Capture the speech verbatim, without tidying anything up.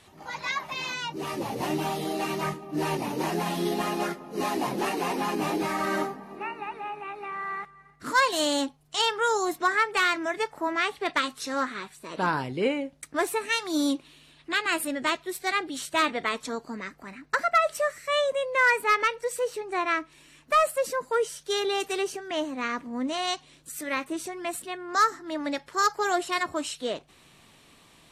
خاله امروز با هم در مورد کمک به بچه ها حرف زدیم. بله. واسه همین من از این به بعد دوست دارم بیشتر به بچه ها کمک کنم. آخه بچه ها خیلی نازن، من دوستشون دارم. دستشون خوشگله، دلشون مهربونه، صورتشون مثل ماه میمونه، پاک و روشن و خوشگل.